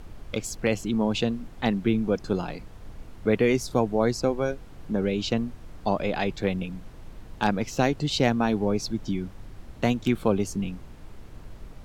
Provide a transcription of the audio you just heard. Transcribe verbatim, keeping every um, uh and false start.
express emotion, and bring word to life. Whether it's for voiceover, narration, or A I training, I'm excited to share my voice with you. Thank you for listening.